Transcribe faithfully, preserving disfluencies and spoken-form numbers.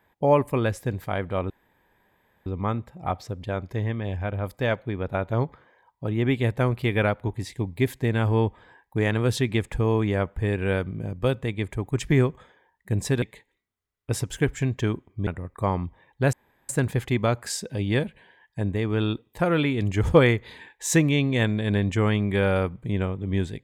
all for less than five dollars a month। आप सब जानते हैं मैं हर हफ्ते आपको ये बताता हूँ और ये भी कहता हूँ कि अगर आपको किसी को गिफ्ट देना हो, कोई एनिवर्सरी गिफ्ट हो या फिर बर्थडे गिफ्ट हो, कुछ भी हो, consider a subscription to Meena dot com. Less than fifty bucks a year, and they will thoroughly enjoy singing and, and enjoying, uh, you know, the music.